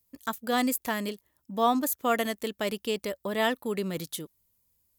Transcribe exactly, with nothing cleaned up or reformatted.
അഫ്ഗാനിസ്ഥാനിൽ ബോംബ് സ്ഫോടനത്തിൽ പരിക്കേറ്റ് ഒരാൾ കൂടി മരിച്ചു.